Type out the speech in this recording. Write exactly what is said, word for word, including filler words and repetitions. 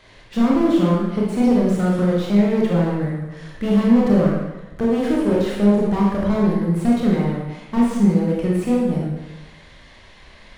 Jean Valjean had seated himself on a chair in the drawing room, behind the door, the leaf of which floated back upon him in such a manner as to nearly conceal him.